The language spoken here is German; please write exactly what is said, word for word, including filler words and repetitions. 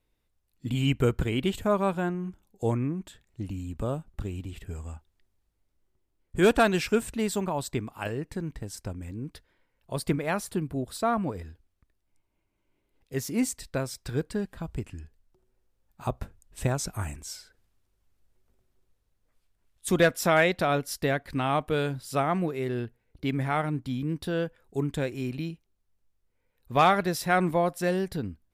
Liebe Predigthörerin und lieber Predigthörer, hört eine Schriftlesung aus dem Alten Testament, aus dem ersten Buch Samuel. Es ist das dritte Kapitel, ab Vers eins. Zu der Zeit, als der Knabe Samuel dem Herrn diente unter Eli, war des Herrn Wort selten,